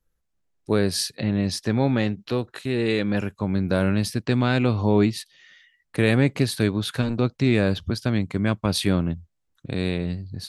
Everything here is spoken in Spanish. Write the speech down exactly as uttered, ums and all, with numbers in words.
Pues en este momento que me recomendaron este tema de los hobbies, créeme que estoy buscando actividades pues también que me apasionen. Eh,